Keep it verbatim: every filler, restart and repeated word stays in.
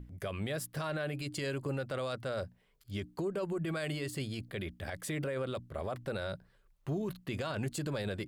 గమ్యస్థానానికి చేరుకున్న తర్వాత ఎక్కువ డబ్బు డిమాండ్ చేసే ఇక్కడి టాక్సీ డ్రైవర్ల ప్రవర్తన పూర్తిగా అనుచితమైనది.